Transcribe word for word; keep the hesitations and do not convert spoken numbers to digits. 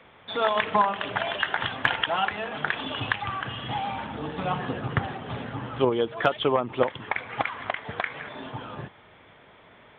So, jetzt Katscheband ploppen.